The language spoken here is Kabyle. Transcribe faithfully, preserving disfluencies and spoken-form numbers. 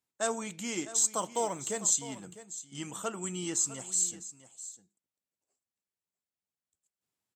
Awigi sṭerṭuren kan s yilem, yemxel win i asen-iḥessen.